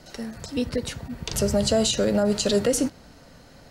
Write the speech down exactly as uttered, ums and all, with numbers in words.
квіточку. Це означає, що навіть через десять